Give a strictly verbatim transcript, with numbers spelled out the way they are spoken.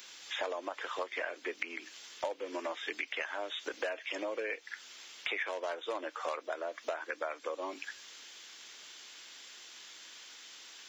سلامت خاک اردبیل، آب مناسبی که هست، در کنار کشاورزان کاربلد، بهره برداران،